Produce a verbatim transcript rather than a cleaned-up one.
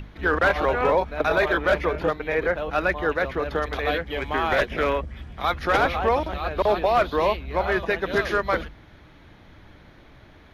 Your retro, bro. I like your retro Terminator. I like your retro Terminator. With your retro. I'm trash, bro. No mod, bro. You want me to take a picture of my...